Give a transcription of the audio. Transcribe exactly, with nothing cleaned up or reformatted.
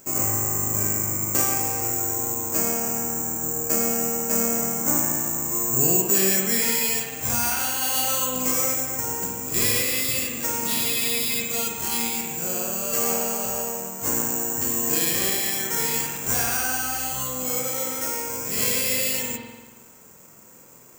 Oh, there is power in the name of Jesus. There is power in